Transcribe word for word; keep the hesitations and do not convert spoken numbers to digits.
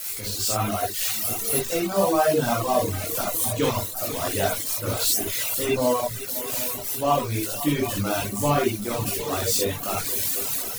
ja se sanoi, että ei me olla enää valmiita jonottamaan järjestelmästi. Ei me olla valmiita tyytymään vain jonkinlaiseen tarkoitukseen.